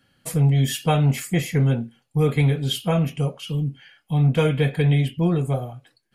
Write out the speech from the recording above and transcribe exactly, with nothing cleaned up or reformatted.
Often knew sponge fishermen working at the sponge docks on, on Dodecanese Boulevard.